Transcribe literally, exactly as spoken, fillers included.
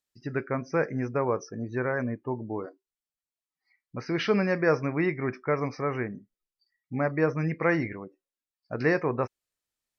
идти до конца и не сдаваться, невзирая на итог боя. Мы совершенно не обязаны выигрывать в каждом сражении. Мы обязаны не проигрывать, а для этого достаточно